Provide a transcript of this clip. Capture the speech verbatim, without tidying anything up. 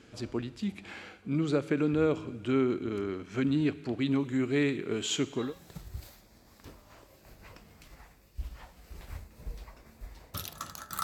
et politiques, nous a fait l'honneur de euh, venir pour inaugurer euh, ce colloque.